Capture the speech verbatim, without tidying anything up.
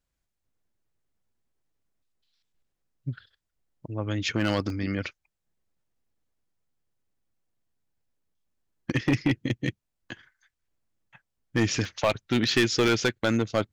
Valla ben hiç oynamadım, bilmiyorum. Neyse, farklı bir şey soruyorsak ben de farklı